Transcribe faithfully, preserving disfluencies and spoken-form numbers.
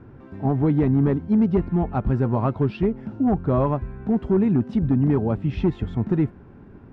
envoyer un email immédiatement après avoir accroché ou encore contrôler le type de numéro affiché sur son téléphone.